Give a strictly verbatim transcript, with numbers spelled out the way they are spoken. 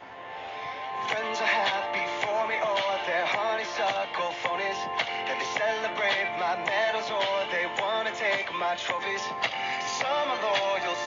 Friends I have before me, or they're honeysuckle phonies, and they celebrate my medals, or they wanna take my trophies. Some are loyal.